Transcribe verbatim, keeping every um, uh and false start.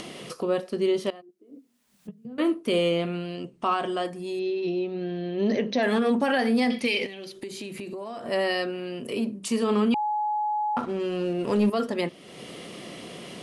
scoperto di recente. Praticamente mh, parla di, mh, cioè non, non parla di niente nello specifico, ehm, e ci sono ogni, mh, ogni volta viene